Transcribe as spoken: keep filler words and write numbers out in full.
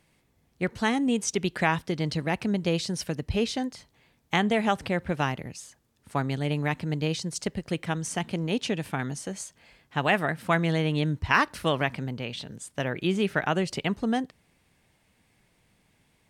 Your plan needs to be crafted into recommendations for the patient and their healthcare providers. Formulating recommendations typically comes second nature to pharmacists. However, formulating impactful recommendations that are easy for others to implement